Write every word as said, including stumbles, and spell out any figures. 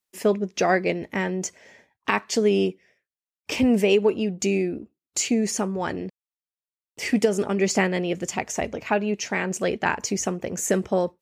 filled with jargon and actually convey what you do to someone who doesn't understand any of the tech side? Like, how do you translate that to something simple